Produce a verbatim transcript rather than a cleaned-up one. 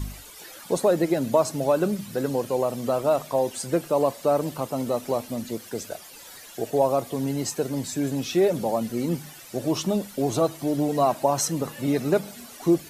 Осылай деген бас мұғалім білім орталарындағы қауіпсіздік талаптарын қатаңдатылатынын жеткізді. Оқу ағарту министрінің сөзінше, бұған дейін оқушының озат болуына басымдық беріліп, көп